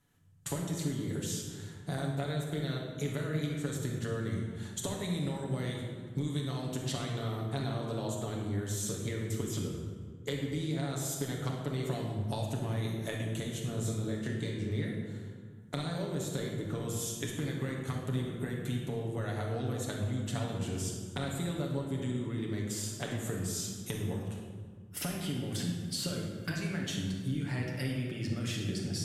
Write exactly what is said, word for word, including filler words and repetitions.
twenty-three years, and that has been a, a very interesting journey. Starting in Norway, moving on to China, and now the last nine years here in Switzerland. A B B has been a company from after my education as an electric engineer, and I always stayed because it's been a great company with great people where I have always had new challenges, and I feel that what we do really makes a difference in the world. Thank you, Morten. So, as you mentioned, you head A B B's motion business.